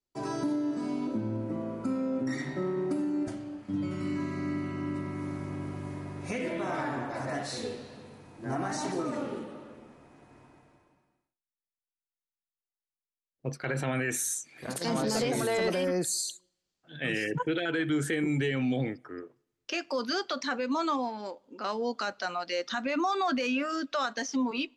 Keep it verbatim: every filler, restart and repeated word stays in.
ヘルパーの形生絞り。お疲れ様です。お疲れ様です。えー、釣られる宣伝文句。結構ずっと食べ物が多かったので、食べ物で言うと私も一